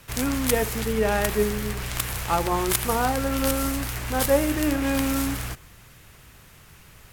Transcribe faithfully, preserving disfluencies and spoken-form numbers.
Do yesterday I do. I want my Lulu, my baby Lulu.